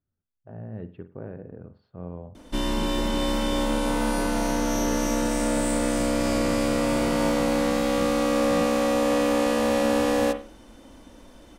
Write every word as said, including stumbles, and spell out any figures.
É, tipo, é, eu só.